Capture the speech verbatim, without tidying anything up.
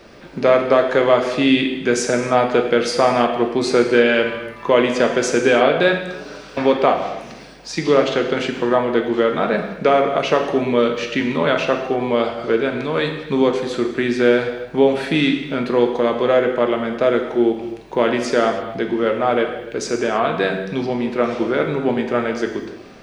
Dar dacă va fi desemnată persoana propusă de coaliția P S D-ALDE, vom vota. Sigur, așteptăm și programul de guvernare, dar așa cum știm noi, așa cum vedem noi, nu vor fi surprize. Vom fi într-o colaborare parlamentară cu coaliția de guvernare P S D-ALDE, nu vom intra în guvern, nu vom intra în executiv.